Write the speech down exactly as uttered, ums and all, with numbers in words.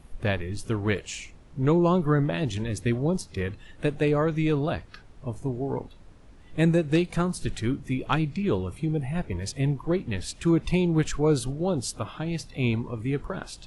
that is, the rich, no longer imagine, as they once did, that they are the elect of the world, and that they constitute the ideal of human happiness and greatness, to attain which was once the highest aim of the oppressed.